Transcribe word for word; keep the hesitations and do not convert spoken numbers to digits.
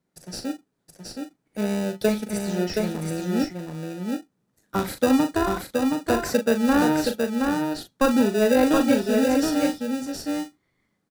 ε, και έρχεται στη ζωή σου για να μείνει, αυτόματα, αυτόματα τα ξεπερνάς, ξεπερνάς παντού. Δηλαδή αλλιώς διαχειρίζεσαι